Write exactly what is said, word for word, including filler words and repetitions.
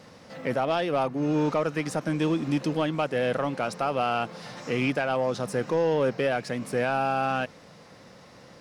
Eta bai, ba, guk aurretik izaten ditugu hainbat erronka, ezta, ba, egitaragua osatzeko, epeak zaintzea,